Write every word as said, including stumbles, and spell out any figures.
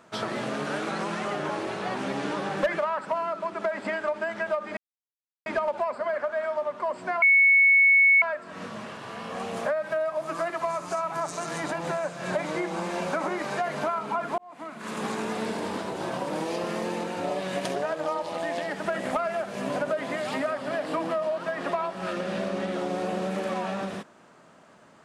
Peter Haasma moet een beetje erom denken dat hij niet alle passen mee gaat nemen, want het kost snelheid. En uh, op de tweede plaats daarachter is het uh, Equipe de Vries Dijkstra uit Wolven. We zijn er al, het is eerst een beetje glijden en een beetje de juiste weg zoeken op deze baan.